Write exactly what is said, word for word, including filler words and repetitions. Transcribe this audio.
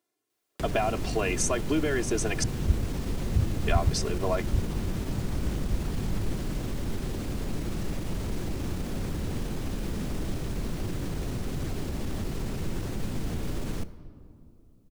about a place. Like Blueberries isn't ex yeah, obviously, but like